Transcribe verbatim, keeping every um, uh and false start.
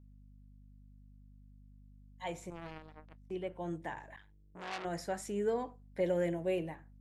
Ay, sí, si le contara. No, no, eso ha sido, pero de novela.